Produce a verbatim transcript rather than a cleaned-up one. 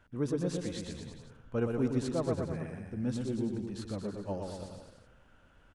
There is a mystery still, but if we discover the man, the mystery will be discovered also.